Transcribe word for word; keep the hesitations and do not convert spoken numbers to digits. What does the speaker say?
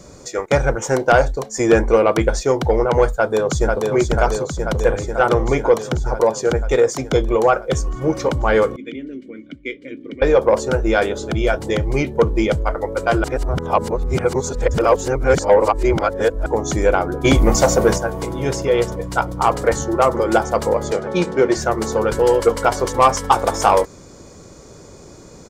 ¿Qué representa esto? Si dentro de la aplicación con una muestra de doscientos mil casos se registraron mil cuatrocientas aprobaciones, quiere decir que el global es mucho mayor. Y teniendo en cuenta que el promedio de aprobaciones diarios sería de mil por día para completar la y recursos de la siempre es ahora considerable. Y nos hace pensar que U S C I S está apresurando las aprobaciones y priorizando sobre todo los casos más atrasados.